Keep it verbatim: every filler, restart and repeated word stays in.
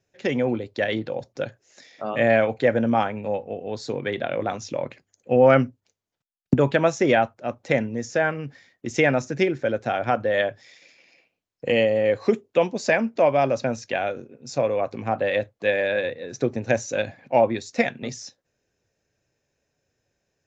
kring olika idrotter ja. eh, och evenemang och, och, och så vidare och landslag. Och då kan man se att, att tennisen vid senaste tillfället här hade eh, sjutton procent av alla svenskar sa då att de hade ett eh, stort intresse av just tennis.